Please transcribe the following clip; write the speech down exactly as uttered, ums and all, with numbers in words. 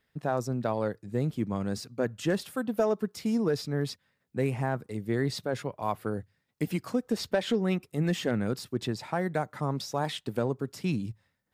one thousand dollars thank you bonus, but just for Developer Tea listeners, they have a very special offer. If you click the special link in the show notes, which is hired dot com slash developer tea,